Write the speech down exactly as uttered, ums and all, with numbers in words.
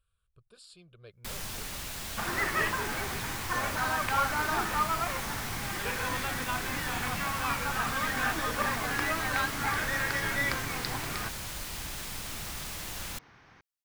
But this seemed to make no sense.